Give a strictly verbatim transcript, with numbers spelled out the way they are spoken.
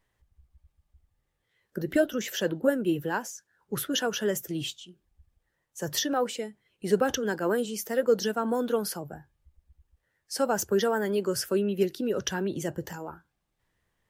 Gdy Piotruś wszedł głębiej w las, usłyszał szelest liści. Zatrzymał się i zobaczył na gałęzi starego drzewa mądrą sowę. Sowa spojrzała na niego swoimi wielkimi oczami i zapytała: